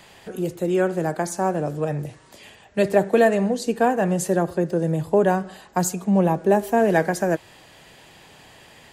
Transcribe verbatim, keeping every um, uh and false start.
y exterior de la Casa de los Duendes. Nuestra escuela de música también será objeto de mejora, así como la plaza de la Casa de